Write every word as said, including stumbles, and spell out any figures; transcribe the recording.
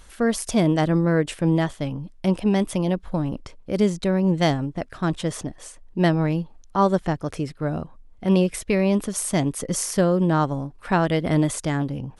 first ten that emerge from nothing and commencing in a point. It is during them that consciousness, memory, all the faculties grow, and the experience of sense is so novel, crowded, and astounding.